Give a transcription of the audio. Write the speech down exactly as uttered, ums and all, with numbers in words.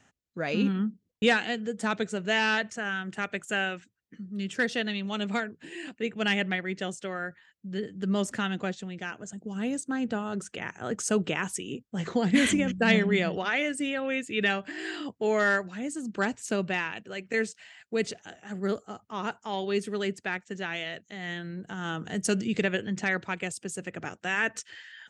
right? Mm-hmm. Yeah, and the topics of that, um, topics of nutrition. I mean, one of our, I think when I had my retail store, the, the most common question we got was like, why is my dog's ga- like so gassy? Like, why does he have diarrhea? Why is he always, you know, or why is his breath so bad? Like there's, which uh, re- uh, always relates back to diet. And, um, and so you could have an entire podcast specific about that.